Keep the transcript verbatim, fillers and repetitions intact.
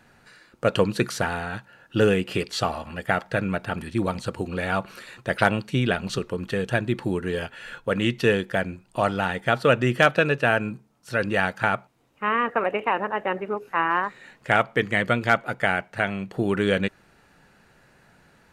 ประถมศึกษาเลยเขตสองนะครับท่านมาทำอยู่ที่วังสะพุงแล้วแต่ครั้งที่หลังสุดผมเจอท่านที่ภูเรือวันนี้เจอกันออนไลน์ครับสวัสดีครับท่านอาจารย์สรัญญาครับค่ะสวัสดีค่ะท่านอาจารย์พิภพค่ะครับเป็นไงบ้างครับอากาศทางภูเรือใน